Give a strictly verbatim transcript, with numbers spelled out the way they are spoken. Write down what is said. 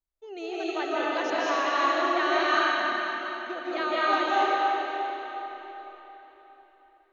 นี้มันวันหยุดราชการนะหยุดยาว